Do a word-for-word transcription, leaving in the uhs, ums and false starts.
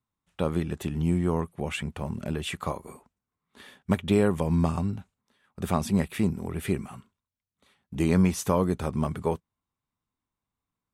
ville till New York, Washington eller Chicago. McDare var man och det fanns inga kvinnor i firman. Det misstaget hade man begått